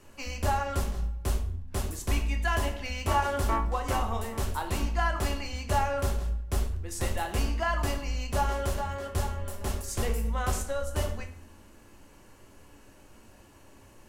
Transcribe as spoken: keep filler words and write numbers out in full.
Legal, we speak it and it legal. What you hoy? A legal, we legal. Me said a legal, we legal. Slave masters, they we